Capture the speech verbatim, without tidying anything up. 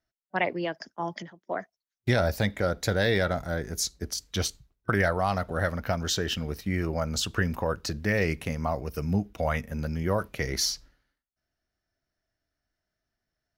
what I, we all can hope for. Yeah, I think uh, today I don't, I, it's it's just pretty ironic we're having a conversation with you when the Supreme Court today came out with a moot point in the New York case.